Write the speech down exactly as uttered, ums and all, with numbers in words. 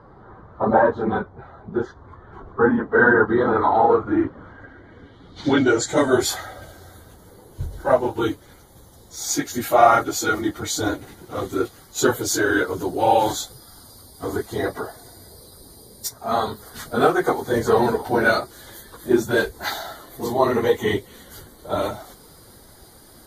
imagine that this radiant barrier being in all of the windows covers probably sixty-five to seventy percent of the surface area of the walls of the camper. Um, another couple things I want to point out is that we wanted to make a uh,